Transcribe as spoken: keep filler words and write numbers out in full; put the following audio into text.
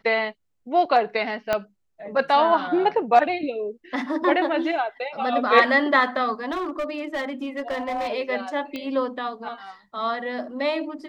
नाचते हैं, वो करते हैं सब। अच्छा। बताओ मतलब बड़े लोग, बड़े मजे आते हैं वहां मतलब पे। आनंद आता होगा ना उनको भी ये सारी चीजें करने में, बहुत एक अच्छा ज्यादा। फील होता होगा। हाँ और मैं ये पूछ